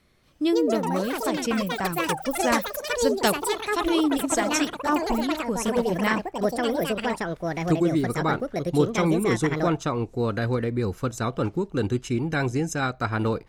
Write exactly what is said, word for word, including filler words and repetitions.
Nhưng đổi mới phải trên nền tảng của quốc gia, dân tộc, phát huy những giá trị cao quý của dân tộc Việt Nam. Một trong những nội dung quan trọng của Đại hội đại biểu Phật giáo toàn quốc lần thứ chín một trong những nội dung quan trọng của Đại hội đại biểu Phật giáo toàn quốc lần thứ chín đang diễn ra tại Hà Nội